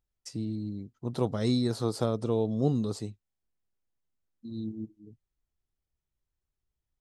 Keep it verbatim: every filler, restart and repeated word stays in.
Sí, otro país, eso, o sea, otro mundo, sí. Y